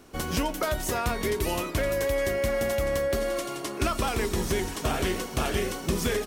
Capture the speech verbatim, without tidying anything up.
Jou pep sa révolté. La balle bousée, balle, balle, bousée.